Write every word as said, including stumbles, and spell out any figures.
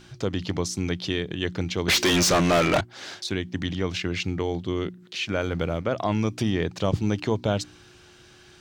tabii ki basındaki yakın çalıştığı insanlarla, sürekli bilgi alışverişinde olduğu kişilerle beraber anlatıyı, etrafındaki o pers